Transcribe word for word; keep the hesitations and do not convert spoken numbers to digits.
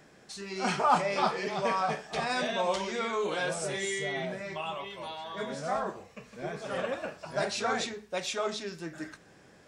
C K E Y M O U S E. It was terrible. That's right. That shows you. That shows you the. the